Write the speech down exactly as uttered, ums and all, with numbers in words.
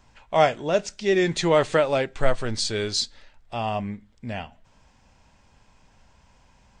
All right, let's get into our Fretlight preferences um, now.